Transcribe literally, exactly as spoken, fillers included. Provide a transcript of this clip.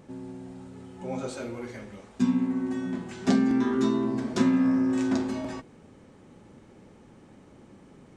Vamos a hacer, por ejemplo.